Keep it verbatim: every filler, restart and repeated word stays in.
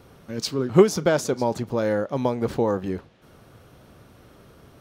It's really Who's the best at multiplayer among the four of you?